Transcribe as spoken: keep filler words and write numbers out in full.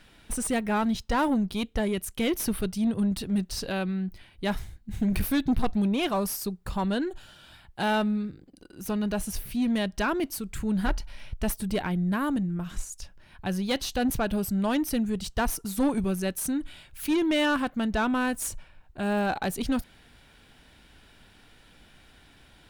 dass es ja gar nicht darum geht, da jetzt Geld zu verdienen und mit ähm, ja, einem gefüllten Portemonnaie rauszukommen, ähm, sondern dass es viel mehr damit zu tun hat, dass du dir einen Namen machst. Also jetzt Stand zwanzig neunzehn würde ich das so übersetzen. Vielmehr hat man damals, äh, als ich noch